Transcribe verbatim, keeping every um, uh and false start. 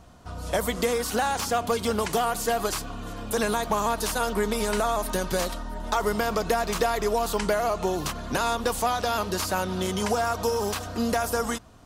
Every day is last supper, you know God serves. Feeling like my heart is hungry, me and love tempered. I remember daddy died, it was unbearable. Now I'm the father, I'm the son, anywhere I go. And that's the reason.